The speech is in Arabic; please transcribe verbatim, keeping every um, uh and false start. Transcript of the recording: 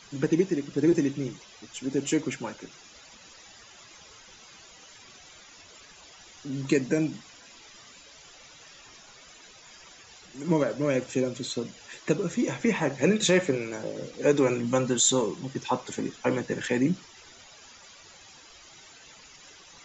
كومباتيبيلتي كومباتيبيلتي الاثنين تشيك وشمايكل جدا مرعب مرعب فعلا في الصد. طب في في حاجه، هل انت شايف ان ادوان فاندر سار ممكن يتحط في القائمه التاريخيه دي؟